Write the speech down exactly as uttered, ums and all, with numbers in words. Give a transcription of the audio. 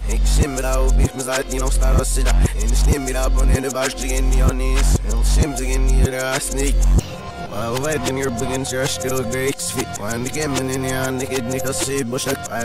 Ik sim it out, ich muss halt nicht noch Star aus da. In the slim it up on in the bash in the honest. And sim in the ass sneak. While waiting your begins your still great feet. When the game in the hand, the kid Nicholas see bush.